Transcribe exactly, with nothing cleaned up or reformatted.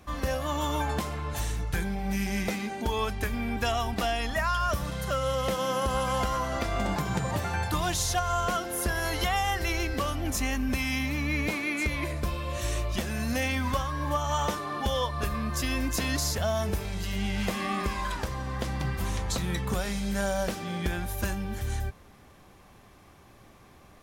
等你，我等到白了头。多少次夜里梦见你，眼泪汪汪，我们渐渐相依。只怪那缘分